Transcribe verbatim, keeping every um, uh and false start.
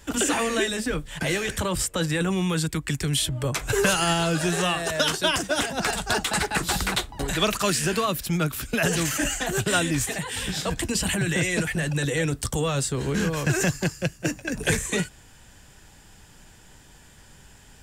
بصح والله الا شوف عياو يقراو في السطاج ديالهم وما جات وكلتهم الشبه. اه سي صح. دابا تلقاو زادوها في تماك في العدو لا ليست. بقيت نشرح له العين وحنا عندنا العين والتقواس و